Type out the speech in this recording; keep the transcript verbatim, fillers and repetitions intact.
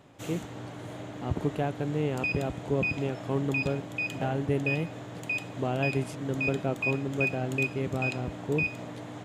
Okay, आपको क्या करना है, यहाँ पे आपको अपने अकाउंट नंबर डाल देना है। बारह डिजिट नंबर का अकाउंट नंबर डालने के बाद आपको